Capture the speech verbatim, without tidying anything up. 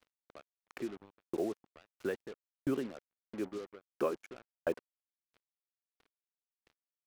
Kilometer große Waldfläche, Thüringer Gebirge, deutschlandweit.